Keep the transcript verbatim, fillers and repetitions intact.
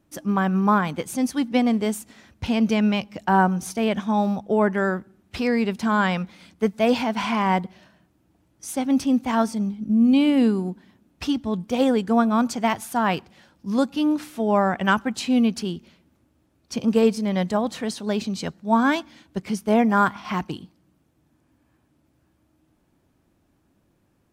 my mind that since we've been in this pandemic um, stay-at-home order period of time, that they have had seventeen thousand new people daily going onto that site looking for an opportunity to engage in an adulterous relationship. Why? Because they're not happy.